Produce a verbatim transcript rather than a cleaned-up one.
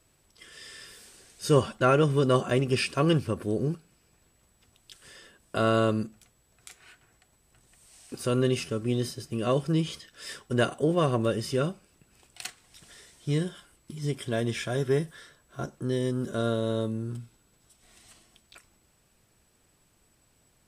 So, dadurch wurden auch einige Stangen verbrochen. Ähm, sonderlich stabil ist das Ding auch nicht. Und der Overhammer ist ja, hier, diese kleine Scheibe hat einen, ähm,